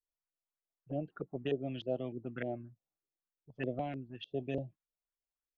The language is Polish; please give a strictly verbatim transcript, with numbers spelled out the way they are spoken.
"Prędko pobiegłem za róg do bramy, zerwałem z siebie